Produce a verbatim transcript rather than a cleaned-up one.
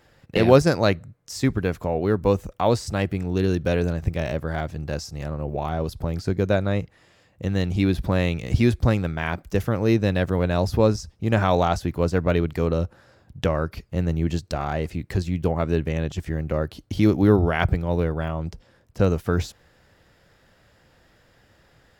Yeah. It wasn't like super difficult. We were both, I was sniping literally better than I think I ever have in Destiny. I don't know why I was playing so good that night. And then he was playing, he was playing the map differently than everyone else was. You know how last week was, everybody would go to dark and then you would just die if you, because you don't have the advantage if you're in dark. He, we were wrapping all the way around to the first.